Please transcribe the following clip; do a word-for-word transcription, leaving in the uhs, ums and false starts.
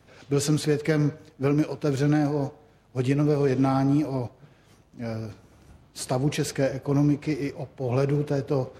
Byl jsem svědkem velmi otevřeného hodinového jednání o stavu české ekonomiky i o pohledu této